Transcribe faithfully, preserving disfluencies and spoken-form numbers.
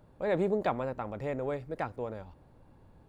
เฮ้ยแต่พี่เพิ่งกลับมาจากต่างประเทศนะเว้ยไม่กักตัวหน่อยเหรอ